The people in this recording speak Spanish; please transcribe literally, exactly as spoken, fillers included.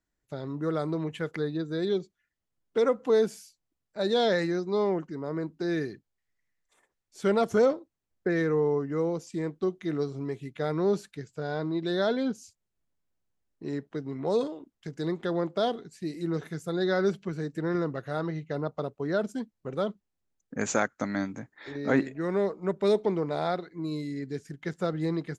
están violando muchas leyes de ellos, pero pues allá ellos, ¿no? Últimamente suena feo, pero yo siento que los mexicanos que están ilegales, eh, pues ni modo, se tienen que aguantar, sí, y los que están legales, pues ahí tienen la embajada mexicana para apoyarse, ¿verdad? Exactamente. Eh, Oye, yo no, no puedo condonar ni decir que está bien ni que está